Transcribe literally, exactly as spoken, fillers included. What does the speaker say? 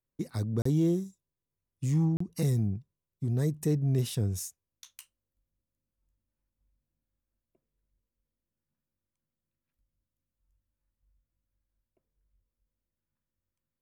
àgbáyé U N United Nations.